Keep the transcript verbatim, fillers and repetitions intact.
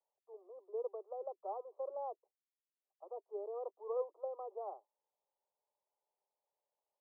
तुम्ही ब्लेड बदलायला का विसरलात? आता चेहऱ्यावर पुरळ उठलंय माझ्या.